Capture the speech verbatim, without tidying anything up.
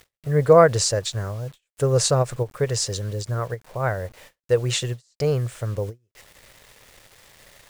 In regard to such knowledge, philosophical criticism does not require that we should abstain from belief.